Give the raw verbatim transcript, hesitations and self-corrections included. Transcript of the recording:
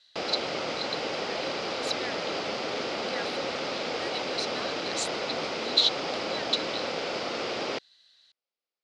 Therefore, that it was not as the inclination of their duty.